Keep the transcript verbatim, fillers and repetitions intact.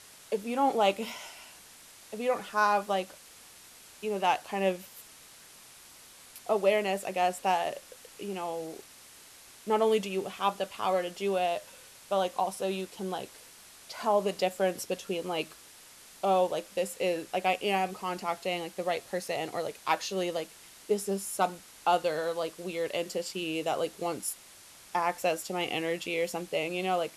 if you don't like, if you don't have like, you know, that kind of awareness, I guess, that, you know, not only do you have the power to do it, but like also you can like tell the difference between like, oh, like this is like I am contacting like the right person, or like actually like this is some other like weird entity that like wants access to my energy or something, you know, like